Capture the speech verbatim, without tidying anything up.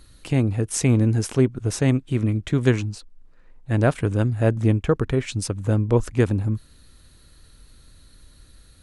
king had seen in his sleep the same evening two visions, and after them had the interpretations of them both given him.